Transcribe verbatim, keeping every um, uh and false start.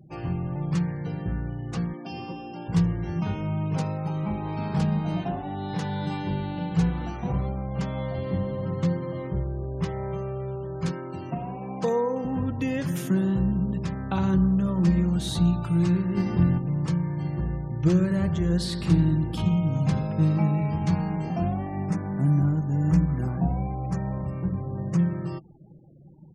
Oh, dear friend, I know your secret, but I just can't keep it another night.